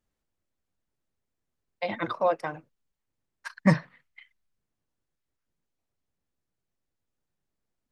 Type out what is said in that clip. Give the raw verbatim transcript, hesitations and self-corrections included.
ไอฮาร์ดคอร์จัง